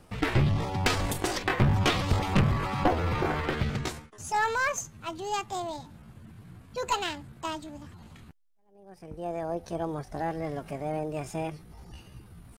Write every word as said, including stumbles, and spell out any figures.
Somos Ayuda T V, tu canal de ayuda. Hola amigos, el día de hoy quiero mostrarles lo que deben de hacer